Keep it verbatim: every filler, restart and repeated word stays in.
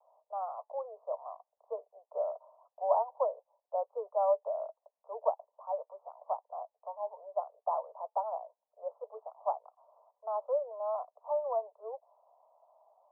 那顾立雄啊，这一个国安会的最高的主管，他也不想换。那总统府秘书长李大为，他当然也是不想换了。那所以呢，蔡英文如